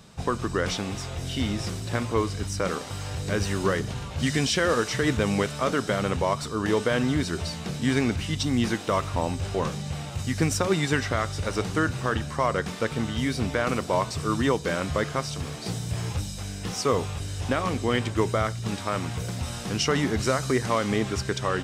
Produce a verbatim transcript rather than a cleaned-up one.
chord progressions, keys, tempos, et cetera as you write. You can share or trade them with other Band in a Box or RealBand users using the P G music dot com forum. You can sell user tracks as a third-party product that can be used in Band in a Box or RealBand by customers. So, now I'm going to go back in time a bit and show you exactly how I made this guitar